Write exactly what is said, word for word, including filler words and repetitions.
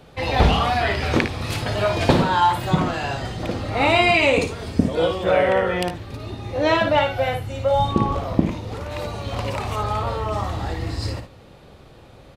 Hey! Hello there. Hello, back, Bessie boy.